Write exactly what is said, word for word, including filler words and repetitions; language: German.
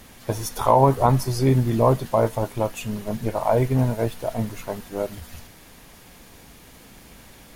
Es ist traurig anzusehen, wie Leute Beifall klatschen, wenn ihre eigenen Rechte eingeschränkt werden.